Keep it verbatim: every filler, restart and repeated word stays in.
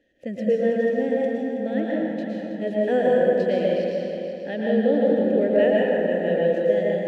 Since we last met, my heart has utterly changed. I'm no longer the poor bastard I was then.